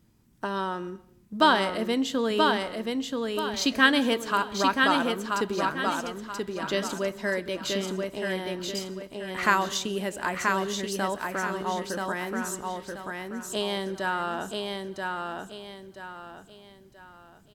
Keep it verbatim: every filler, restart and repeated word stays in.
Um, but um, eventually, but eventually, but she kind of hits hot. She kind of hits hot to be rock bottom. To be just with her addiction, just with her addiction, and how she has isolated herself from all of her friends, all of her friends, and uh, and uh, and uh, and.